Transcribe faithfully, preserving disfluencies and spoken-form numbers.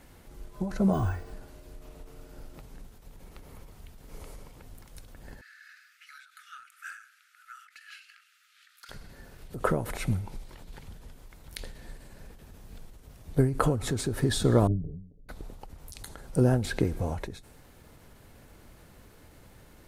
What am I? He was a craftsman, an artist, a craftsman, very conscious of his surroundings, a landscape artist.